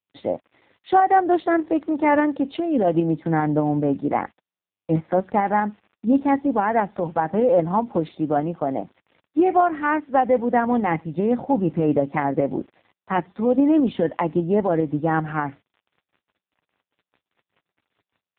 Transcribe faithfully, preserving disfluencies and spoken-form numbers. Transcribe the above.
شاید هم داشتن فکر میکردن که چه ایرادی میتونن به اون بگیرن. احساس کردم یه کسی باید از صحبتهای الهام پشتیبانی کنه. یه بار حرف زده بودم و نتیجه خوبی پیدا کرده بود. پس طوری نمیشد اگه یه بار دیگه هم حرف